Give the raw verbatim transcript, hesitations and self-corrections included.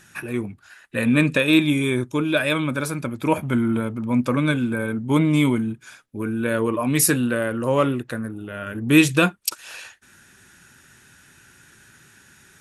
احلى يوم. لان انت ايه لي كل ايام المدرسه انت بتروح بال- بالبنطلون ال- البني وال وال- والقميص ال- اللي هو اللي كان ال- البيج ده.